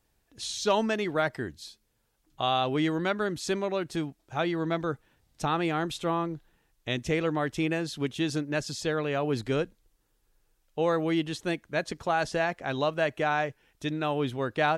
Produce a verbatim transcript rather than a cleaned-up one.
so many records. Uh, will you remember him similar to how you remember Tommy Armstrong and Taylor Martinez, which isn't necessarily always good? Or will you just think, that's a class act, I love that guy, didn't always work out?